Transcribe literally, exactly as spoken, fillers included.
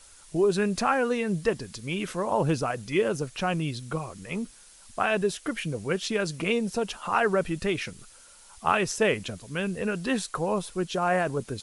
who was entirely indebted to me for all his ideas of Chinese gardening, by a description of which he has gained such high reputation. I say, gentlemen, in a discourse which I had with this